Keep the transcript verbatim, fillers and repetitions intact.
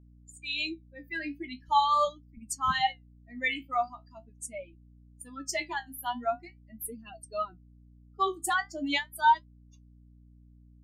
skiing. We're feeling pretty cold, pretty tired, and ready for a hot cup of tea. So we'll check out the Sun Rocket and see how it's going. Cool to touch on the outside.